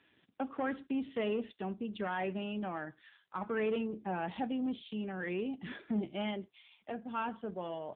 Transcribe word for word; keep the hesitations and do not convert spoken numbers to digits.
Of course, be safe. Don't be driving or operating uh, heavy machinery. And if possible,